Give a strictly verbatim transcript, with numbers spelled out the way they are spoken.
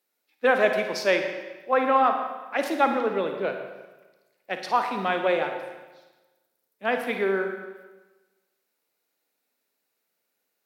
Then I've had people say, well, you know, I think I'm really, really good at talking my way out of things. And I figure,